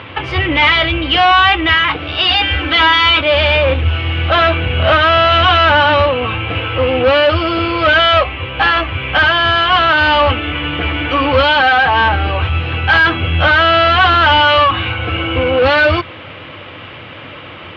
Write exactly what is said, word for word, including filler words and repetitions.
Tonight and you're not invited. Oh, oh, oh, oh, oh, oh, oh, oh, oh, oh.